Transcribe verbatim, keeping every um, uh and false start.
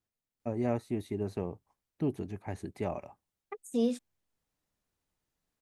呃，要休息的时候，肚子就开始叫了。其实